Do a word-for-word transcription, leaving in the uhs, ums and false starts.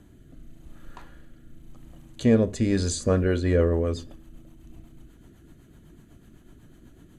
Candle T is as slender as he ever was.